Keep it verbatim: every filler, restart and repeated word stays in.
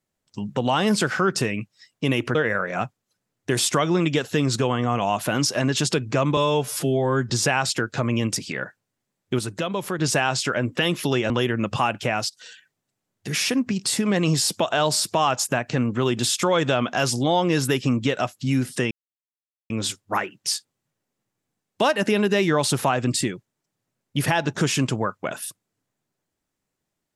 the Lions are hurting in a particular area. They're struggling to get things going on offense, and it's just a gumbo for disaster coming into here. It was a gumbo for disaster, and thankfully, and later in the podcast, there shouldn't be too many sp- else spots that can really destroy them as long as they can get a few things right. But at the end of the day, you're also five and two. You've had the cushion to work with.